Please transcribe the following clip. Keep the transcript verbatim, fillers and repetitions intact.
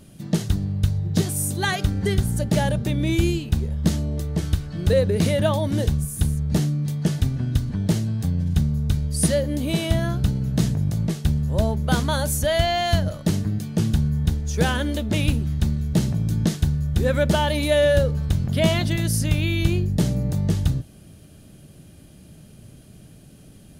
Just like this, I gotta be me. Baby, hit on this. Sitting here all by myself, trying to be everybody else. Can't you see?